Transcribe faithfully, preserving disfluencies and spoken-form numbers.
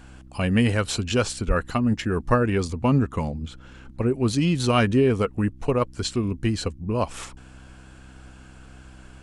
I may have suggested our coming to your party as the Bundercombes, but it was Eve's idea that we put up this little piece of bluff.